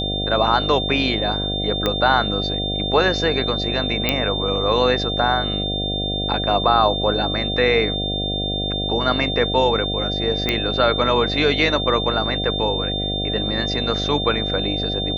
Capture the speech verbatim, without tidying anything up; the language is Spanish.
trabajando pila y explotándose. Y puede ser que consigan dinero, pero luego de eso están acabados, con la mente, con una mente pobre, por así decirlo, ¿sabes? Con los bolsillos llenos, pero con la mente pobre. Y terminan siendo súper infelices ese tipo.